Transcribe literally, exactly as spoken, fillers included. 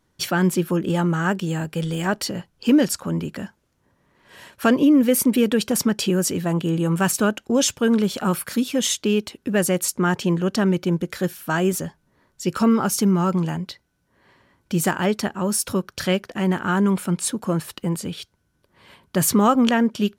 Ich fand sie wohl eher Magier, Gelehrte, Himmelskundige. Von ihnen wissen wir durch das Matthäusevangelium, was dort ursprünglich auf Griechisch steht, übersetzt Martin Luther mit dem Begriff Weise. Sie kommen aus dem Morgenland. Dieser alte Ausdruck trägt eine Ahnung von Zukunft in sich. Das Morgenland liegt